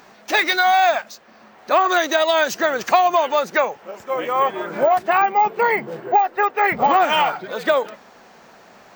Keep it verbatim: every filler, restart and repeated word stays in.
Kicking their ass. Dominate that line of scrimmage. Call them up. Let's go. Let's go, y'all. One time on three. One, two, three. One time. Let's go.